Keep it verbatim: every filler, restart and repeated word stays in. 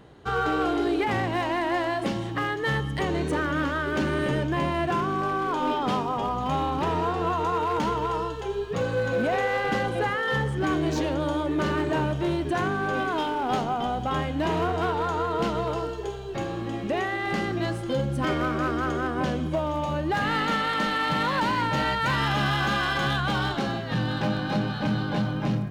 Oh, yes, and that's anytime at all. Yes, as long as you're my lovey-dove, I know, then it's the time for love.